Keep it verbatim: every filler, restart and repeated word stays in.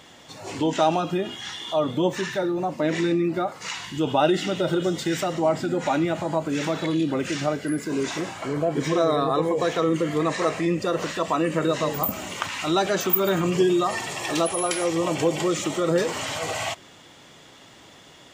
दो टामा थे और दो फीट का जो ना पाइप लाइनिंग का, जो बारिश में तकरीबन छः सात वाट से जो पानी आता था तैयबा कॉलोनी बड़के झाड़ करने से लेकर पूरा अलफता कॉलोनी तक जो ना पूरा तीन चार फीट का पानी ठहर जाता था। अल्लाह का शुक्र है, अल्हम्दुलिल्लाह, अल्लाह ताला का जो ना बहुत बहुत शुक्र है।